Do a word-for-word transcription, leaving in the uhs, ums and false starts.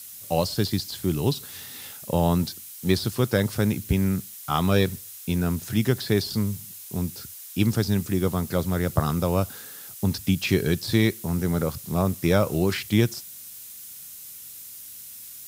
außer es ist zu viel los. Und mir ist sofort eingefallen, ich bin einmal in einem Flieger gesessen und ebenfalls in dem Flieger waren Klaus-Maria Brandauer und D J Ötzi und ich habe mir gedacht, wenn der anstürzt,